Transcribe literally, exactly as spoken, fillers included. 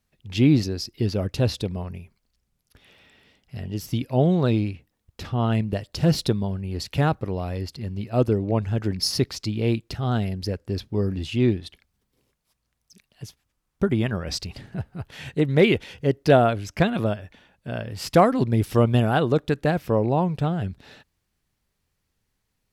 Jesus is our testimony. And it's the only time that testimony is capitalized in the other one hundred sixty-eight times that this word is used. That's pretty interesting. It made it uh, was kind of a uh, startled me for a minute. I looked at that for a long time.